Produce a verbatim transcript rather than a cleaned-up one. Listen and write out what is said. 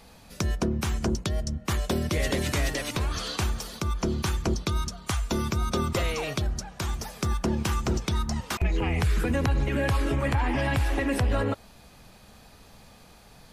Get it, get it. Hey. Con nước mắt yêu đời đông lúc quên ai nơi anh, em mới giọt cơn.